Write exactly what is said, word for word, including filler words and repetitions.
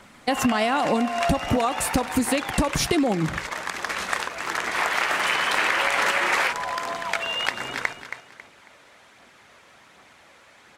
Meier und Top Quarks, Top Physik, Top Stimmung.